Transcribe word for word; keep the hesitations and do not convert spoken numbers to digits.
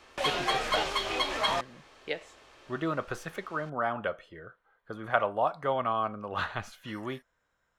Yes? We're doing a Pacific Rim roundup here, because we've had a lot going on in the last few weeks.